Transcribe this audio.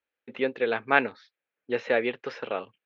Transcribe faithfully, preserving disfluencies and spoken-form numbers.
metido entre las manos, ya sea abierto o cerrado.